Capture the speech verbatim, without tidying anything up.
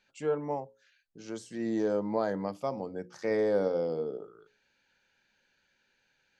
Actuellement, je suis, euh, moi et ma femme, on est très, euh,